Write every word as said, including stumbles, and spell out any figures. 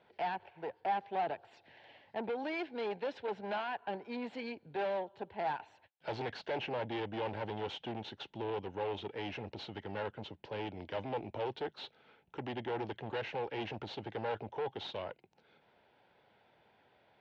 athletics. And believe me, this was not an easy bill to pass. As an extension idea beyond having your students explore the roles that Asian and Pacific Americans have played in government and politics, could be to go to the Congressional Asian Pacific American Caucus site.